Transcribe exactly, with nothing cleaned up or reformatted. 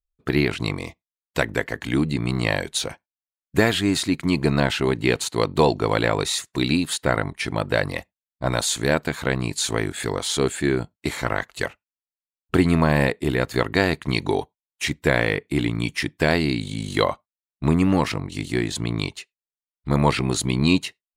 прежними, тогда как люди меняются. Даже если книга нашего детства долго валялась в пыли в старом чемодане, она свято хранит свою философию и характер. Принимая или отвергая книгу, читая или не читая ее, мы не можем ее изменить. Мы можем изменить